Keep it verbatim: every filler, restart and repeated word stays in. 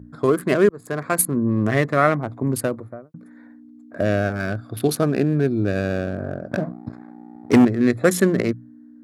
خوّفني أوي، بس أنا حاسس إن نهاية العالم هتكون بسببه فعلًا، آآ خصوصًا إن ال إن إن تحس إن